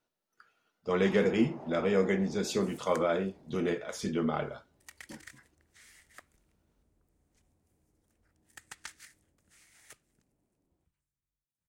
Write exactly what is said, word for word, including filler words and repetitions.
Dans les galeries, la réorganisation du travail donnait assez de mal.